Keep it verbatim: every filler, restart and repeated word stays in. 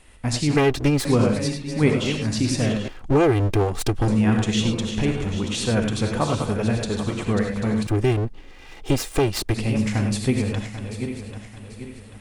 as he read these words, which, as he said, were endorsed upon the outer sheet of paper which served as a cover for the letters which were enclosed within, his face became transfigured.